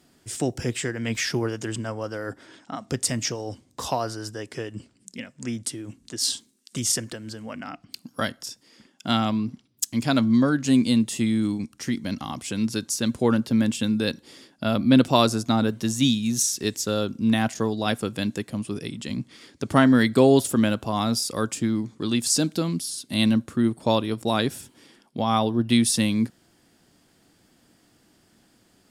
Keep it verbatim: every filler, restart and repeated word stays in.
full picture to make sure that there's no other uh, potential causes that could, you know, lead to this these symptoms and whatnot. Right. Um, and kind of merging into treatment options, it's important to mention that uh, menopause is not a disease. It's a natural life event that comes with aging. The primary goals for menopause are to relieve symptoms and improve quality of life while reducing